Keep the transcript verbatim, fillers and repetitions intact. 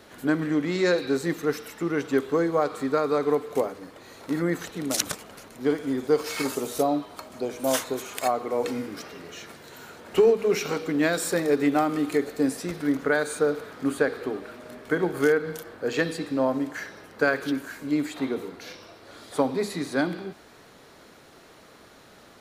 na melhoria das infraestruturas de apoio à atividade agropecuária e no investimento e da reestruturação das nossas agroindústrias. Todos reconhecem a dinâmica que tem sido impressa no sector pelo Governo, agentes económicos, técnicos e investigadores. São desse exemplo